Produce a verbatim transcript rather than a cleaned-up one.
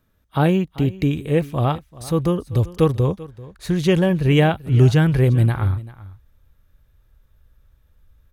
I T T F ᱟᱜ ᱥᱚᱫᱚᱨ ᱫᱚᱯᱛᱚᱨ ᱫᱚ ᱥᱩᱭᱡᱟᱨᱞᱮᱸᱰ ᱨᱮᱭᱟᱜ ᱞᱩᱡᱟᱱ ᱨᱮ ᱢᱮᱱᱟᱜᱼᱟ ᱾